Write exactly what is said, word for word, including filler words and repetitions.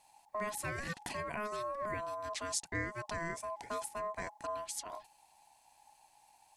Mercer had come early in the morning and washed all the dolls and placed them about the nursery.